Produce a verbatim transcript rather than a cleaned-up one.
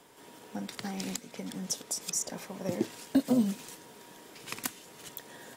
I'm planning to get into some stuff over there.